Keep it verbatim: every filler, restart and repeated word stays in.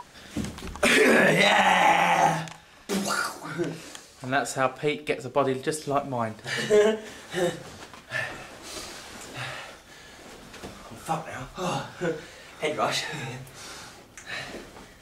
Yeah! And that's how Pete gets a body just like mine. Oh, fuck now. Oh, head rush.